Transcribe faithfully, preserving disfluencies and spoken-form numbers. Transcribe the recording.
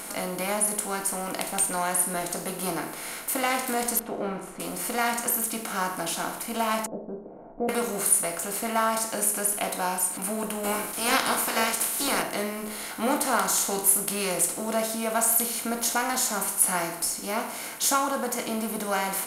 in der Situation etwas Neues möchte beginnen. Vielleicht möchtest du umziehen, vielleicht ist es die Partnerschaft, vielleicht ist es der Berufswechsel, vielleicht ist es etwas, wo du ja auch vielleicht hier in Mutterschutz gehst oder hier, was sich mit Schwangerschaft zeigt. Ja? Schau da bitte individuell